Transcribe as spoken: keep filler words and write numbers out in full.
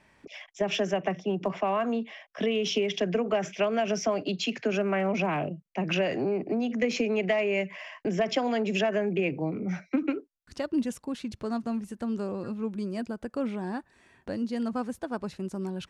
Zawsze za takimi pochwałami kryje się jeszcze druga strona, że są i ci, którzy mają żal. Także nigdy się nie daje zaciągnąć w żaden biegun. Chciałabym cię skusić ponowną wizytą do, w Lublinie, dlatego że będzie nowa wystawa poświęcona Leszkowi